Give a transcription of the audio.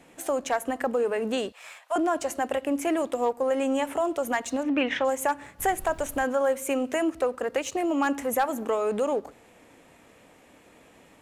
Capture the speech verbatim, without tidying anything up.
учасники бойових дій. Водночас, наприкінці лютого, коли лінія фронту значно збільшилася, цей статус надали всім тим, хто в критичний момент взяв зброю до рук.